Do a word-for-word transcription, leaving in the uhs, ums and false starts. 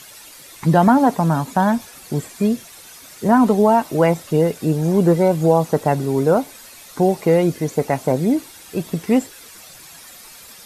Demande à ton enfant aussi l'endroit où est-ce qu'il voudrait voir ce tableau-là pour qu'il puisse être à sa vue et qu'il puisse